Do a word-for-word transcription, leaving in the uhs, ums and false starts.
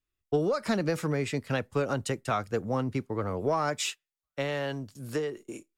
well, what kind of information can I put on TikTok that one, people are going to watch, and that